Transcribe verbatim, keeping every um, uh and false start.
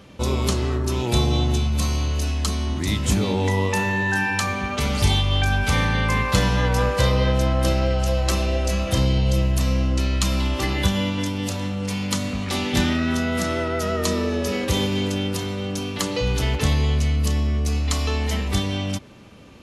Rejoice.